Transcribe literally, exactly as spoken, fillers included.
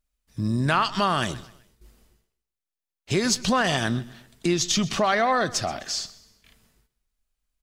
not mine. His plan is to prioritize